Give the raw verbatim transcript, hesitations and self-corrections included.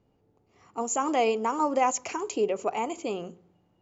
On Sunday, none of that's counted for anything.